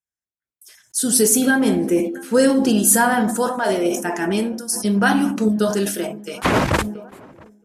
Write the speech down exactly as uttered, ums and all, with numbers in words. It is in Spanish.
Sucesivamente, fue utilizada en forma de destacamentos en varios puntos del frente.